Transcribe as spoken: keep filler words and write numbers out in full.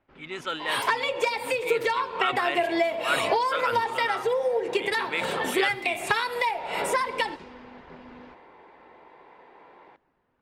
किने चालले जैसी सुजाब पैदा कर ले और नवासे रसूल की तरह के सामने सर कर